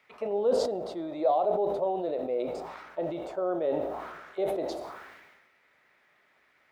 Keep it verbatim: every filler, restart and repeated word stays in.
It can listen to the audible tone that it makes and determine if it's